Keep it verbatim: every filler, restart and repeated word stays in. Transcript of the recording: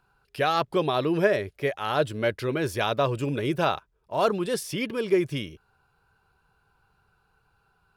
کیا آپ کو معلوم ہے کہ آج میٹرو میں زیادہ ہجوم نہیں تھا اور مجھے سیٹ مل گئی تھی؟